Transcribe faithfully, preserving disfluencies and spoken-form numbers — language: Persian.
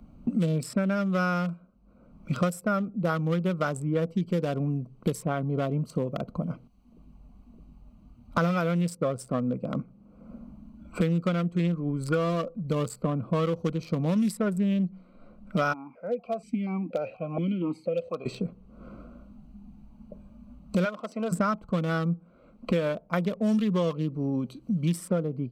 مرسنم و میخواستم در مورد وضعیتی که در اون به سر میبریم صحبت کنم. الان قرار نیست داستان بگم. فکر میکنم تو این روزا داستانها رو خود شما میسازین و هر کسی هم قهرمان داستان خودشه. دلم میخواست اینو ضبط کنم که اگه عمری باقی بود بیست سال دیگه